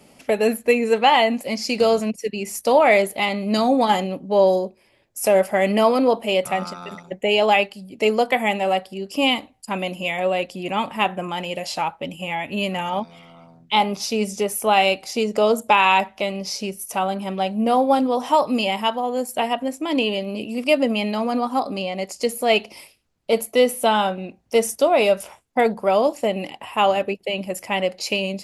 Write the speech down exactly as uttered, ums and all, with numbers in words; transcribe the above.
for this these events, and she goes into these stores and no one will serve her. No one will pay attention to Ah, her. They are like they look at her and they're like, you can't come in here. Like you don't have the money to shop in here, you know? ah, And she's just like, she goes back and she's telling him like, no one will help me. I have all this, I have this money and you've given me and no one will help me. And it's just like, it's this um this story of her growth and how mm. everything has kind of changed